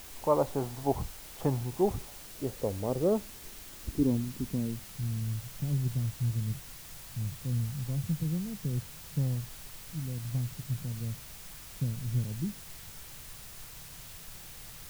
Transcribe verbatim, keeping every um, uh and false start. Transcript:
składa się z dwóch czynników. Jest to marża, którą tutaj hmm, każdy bank może mieć na swoim własnym poziomie, to jest to, ile bank tak naprawdę chce zarobić.